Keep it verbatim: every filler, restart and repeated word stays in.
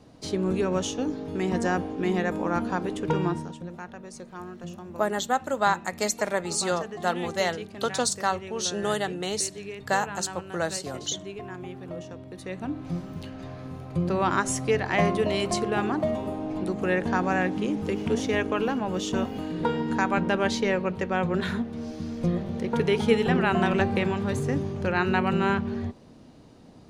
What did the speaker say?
দেশি মুরগি অবশ্য মেহেরা মেহেরা ওরা খাবে ছোট মাছ আসলে কাটা বেছে খাওয়ানোটা সম্ভব Quan es va aprovar aquesta revisió del model tots els càlculs no eren més que especulacions দিকে নামিয়ে ফেলবো সবকিছু এখন তো আজকের আয়োজন এই ছিল আমার দুপুরের খাবার আর কি তো একটু শেয়ার করলাম অবশ্য খাবার দাবার শেয়ার করতে পারবো না তো একটু দেখিয়ে দিলাম রান্নাগুলো কেমন হয়েছে তো রান্না বান্না